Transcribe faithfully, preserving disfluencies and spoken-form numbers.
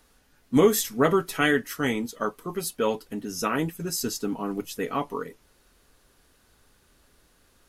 Most rubber-tired trains are purpose-built and designed for the system on which they operate.